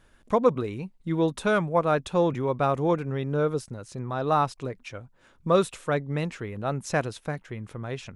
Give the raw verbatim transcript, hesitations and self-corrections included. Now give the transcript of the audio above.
Probably you will term what I told you about ordinary nervousness in my last lecture most fragmentary and unsatisfactory information.